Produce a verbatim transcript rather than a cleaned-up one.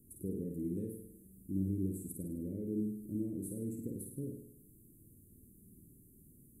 support wherever you live. You know, he lives just down the road, and, and rightly so, he should get the support.